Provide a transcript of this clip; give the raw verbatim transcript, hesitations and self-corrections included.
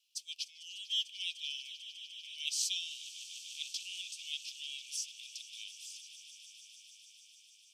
which murmured my God over my soul and turned my dreams into death.